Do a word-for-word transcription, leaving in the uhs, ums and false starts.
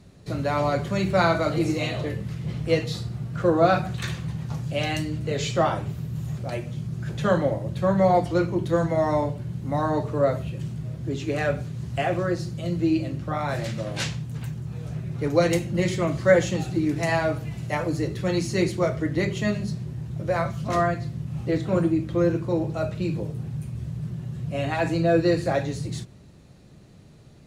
Some dialogue. twenty-five, I'll give you the answer. It's corrupt and there's strife, like turmoil, turmoil, political turmoil, moral corruption. Because you have avarice, envy, and pride involved. Okay, what initial impressions do you have? That was it. twenty-six, what predictions about Florence? There's going to be political upheaval. And how does he know this? I just explained.